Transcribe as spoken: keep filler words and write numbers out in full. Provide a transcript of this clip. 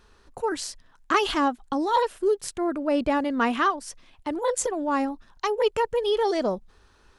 Of course, I have a lot of food stored away down in my house, and once in a while I wake up and eat a little.